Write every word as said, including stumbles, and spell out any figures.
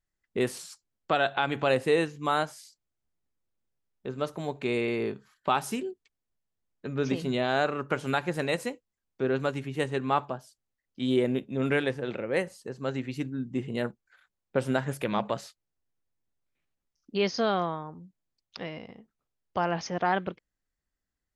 Es, para, a mi parecer, es más, es más como que fácil pues, Sí. diseñar personajes en ese, pero es más difícil hacer mapas. Y en, en Unreal es al revés, es más difícil diseñar personajes que mapas. Y eso, eh, para cerrar,